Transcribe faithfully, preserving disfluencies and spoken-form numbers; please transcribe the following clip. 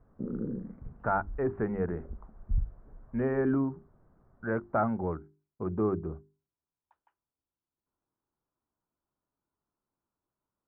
ka esenyere n'elu rectangle odo odo.